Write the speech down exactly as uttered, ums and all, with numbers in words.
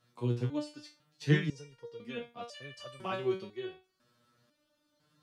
그거 들고 갔을 때 제일 인상 깊었던 게, 아 제일 자주 많이 보였던 게